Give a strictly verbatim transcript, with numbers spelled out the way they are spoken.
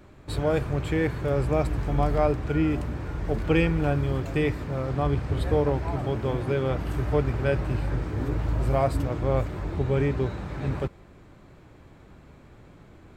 V svojih močeh zlasti pomagali pri opremljanju teh novih prostorov, ki bodo zdaj v prihodnjih letih zrasla v Kobaridu in pa